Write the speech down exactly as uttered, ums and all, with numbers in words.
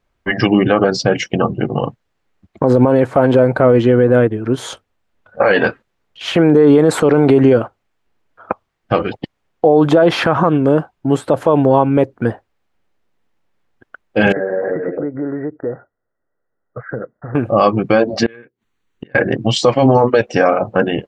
Oyunculuğuyla ben Selçuk İnan diyorum abi. O zaman İrfan Can Kahveci'ye veda ediyoruz. Aynen. Şimdi yeni sorum geliyor. Tabii. Olcay Şahan mı? Mustafa Muhammed mi? Ee, Küçük bir gülücükle. Abi bence yani Mustafa Muhammed ya hani